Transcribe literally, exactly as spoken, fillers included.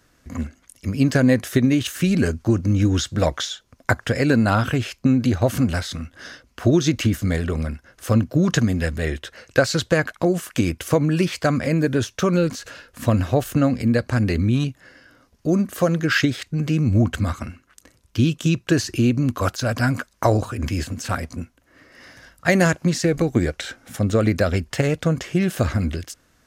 Im Internet finde ich viele Good-News-Blogs, aktuelle Nachrichten, die hoffen lassen, Positivmeldungen von Gutem in der Welt, dass es bergauf geht, vom Licht am Ende des Tunnels, von Hoffnung in der Pandemie und von Geschichten, die Mut machen. Die gibt es eben Gott sei Dank auch in diesen Zeiten. Eine hat mich sehr berührt. Von Solidarität und Hilfe handelt.